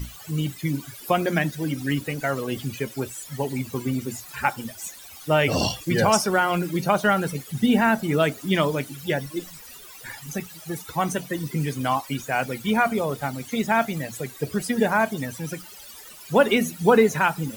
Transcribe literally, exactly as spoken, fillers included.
need to fundamentally rethink our relationship with what we believe is happiness. Like oh, we yes. toss around, we toss around this like, be happy. Like, you know, like, yeah, it, it's like this concept that you can just not be sad. Like be happy all the time. Like chase happiness, like the pursuit of happiness. And it's like, what is, what is happiness?